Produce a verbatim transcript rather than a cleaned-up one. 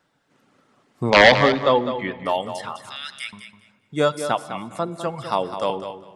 我去到元朗茶花徑約十五分鐘後到